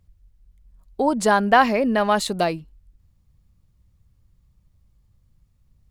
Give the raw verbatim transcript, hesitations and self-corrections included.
ਉਹ ਜਾਂਦਾ ਹੈ ਨਵਾਂ ਸ਼ੁਦਾਈ.